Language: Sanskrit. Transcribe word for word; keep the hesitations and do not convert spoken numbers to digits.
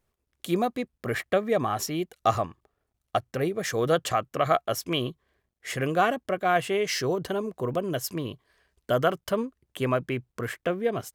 किमपि पृष्टव्यमासीत् अहम् । अत्रैव शोधछात्रः अस्मि शृङ्गारप्रकाशे शोधनं कुर्वन्नस्मि तदर्थं किमपि पृष्टव्यमस्ति